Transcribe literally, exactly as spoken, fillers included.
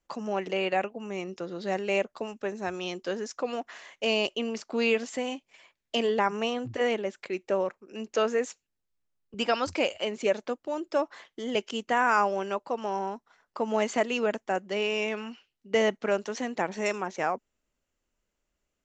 como leer argumentos, o sea, leer como pensamientos, es como eh, inmiscuirse en la mente del escritor. Entonces, digamos que en cierto punto le quita a uno como, como esa libertad de, de de pronto sentarse demasiado